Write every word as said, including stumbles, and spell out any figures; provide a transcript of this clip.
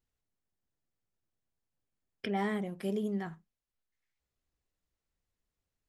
Claro, qué lindo.